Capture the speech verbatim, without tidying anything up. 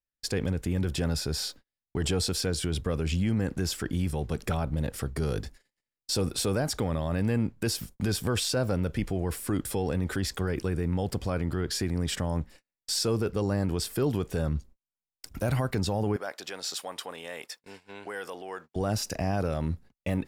statement at the end of Genesis where Joseph says to his brothers, you meant this for evil, but God meant it for good. So so that's going on. And then this this verse seven, the people were fruitful and increased greatly. They multiplied and grew exceedingly strong so that the land was filled with them. That harkens all the way back to Genesis one twenty-eight, mm-hmm. where the Lord blessed Adam and